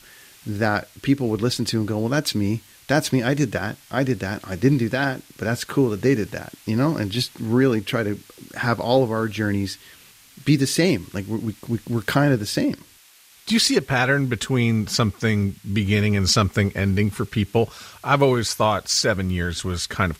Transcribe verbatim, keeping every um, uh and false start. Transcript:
that people would listen to and go, well, that's me. That's me. I did that. I did that. I didn't do that, but that's cool that they did that, you know, and just really try to have all of our journeys be the same. Like we, we, we're kind of the same. Do you see a pattern between something beginning and something ending for people? I've always thought seven years was kind of